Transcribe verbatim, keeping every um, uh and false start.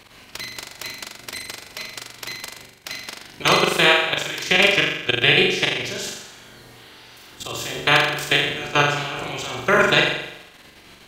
Notice that as we change it, the date changes. So Saint Patrick's Day two thousand eleven was on Thursday.